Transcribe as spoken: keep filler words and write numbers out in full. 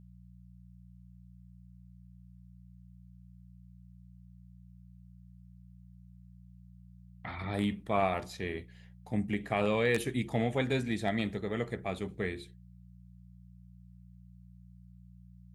Ay, parce, complicado eso. ¿Y cómo fue el deslizamiento? ¿Qué fue lo que pasó, pues?